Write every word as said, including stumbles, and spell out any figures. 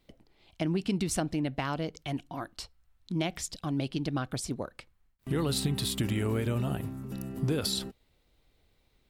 And we can do something about it and aren't. Next on Making Democracy Work. You're listening to Studio eight oh nine. This